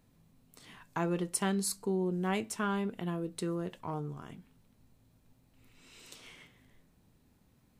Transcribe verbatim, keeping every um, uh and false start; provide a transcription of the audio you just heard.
I would attend school nighttime and I would do it online.